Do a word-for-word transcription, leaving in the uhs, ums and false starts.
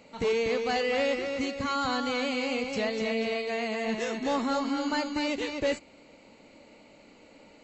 तेवर दिखाने चले गए मोहम्मद पे